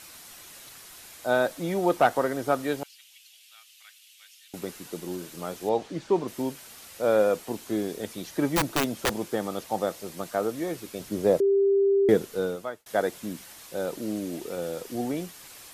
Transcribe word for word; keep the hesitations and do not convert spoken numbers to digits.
Uh, e o ataque organizado de hoje vai ser muito voltado para aquilo que vai ser o Benfica Bruges mais logo. E, sobretudo, uh, porque, enfim, escrevi um bocadinho sobre o tema nas conversas de bancada de hoje. E quem quiser ver, uh, vai ficar aqui uh, o, uh, o link.